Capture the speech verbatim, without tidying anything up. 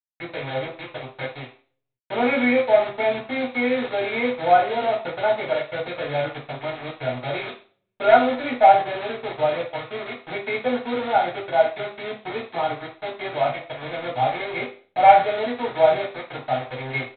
की तैयारियों की समीक्षा की। उन्होंने वीडियो कॉन्फ्रेंसिंग के जरिए ग्वालियर और सतना के कलेक्टर से तैयारियों के संबंध में जानकारी ली। प्रधानमंत्री सात जनवरी को ग्वालियर पहुंचेंगे। वे टीकमपुर में आयोजित राज्यों के पुलिस महानिदेशकों के वार्षिक सम्मेलन में भाग लेंगे और आठ जनवरी को ग्वालियर से प्रस्थान करेंगे।